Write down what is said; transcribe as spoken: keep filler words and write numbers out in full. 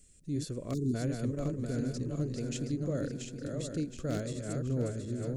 The use of automatic and automatic hunting should be barred. Our state pride, our noise, our